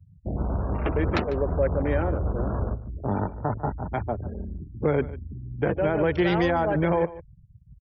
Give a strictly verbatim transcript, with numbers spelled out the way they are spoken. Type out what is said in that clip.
Basically looks like a Miata, huh? But that's not like any Miata, no. Like